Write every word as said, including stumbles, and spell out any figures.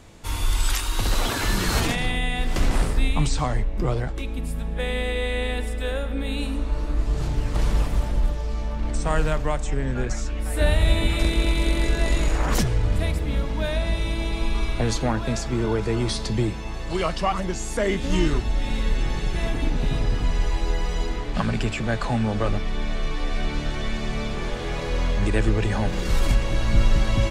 I'm sorry, brother. Sorry that I brought you into this. I just wanted things to be the way they used to be. We are trying to save you. I'm gonna get you back home, little brother. And get everybody home.